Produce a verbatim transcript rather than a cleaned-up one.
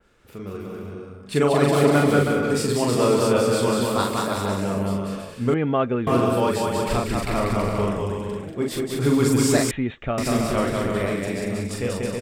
Familiar. Do you know what I remember? This is one of those, uh, this is one of those facts that everyone knows. Miriam Margolyes was the voice of Captain Caramel Bunny, which, which, who was the sexiest cartoon character of the eighties until